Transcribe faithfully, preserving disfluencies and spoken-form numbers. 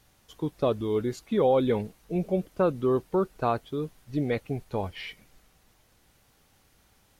Escutadores que olham um computador portátil de Macintosh.